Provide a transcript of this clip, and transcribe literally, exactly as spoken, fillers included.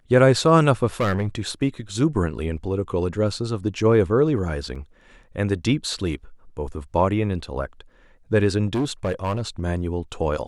Yet I saw enough of farming to speak exuberantly in political addresses of the joy of early rising and the deep sleep, both of body and intellect, that is induced by honest manual toil.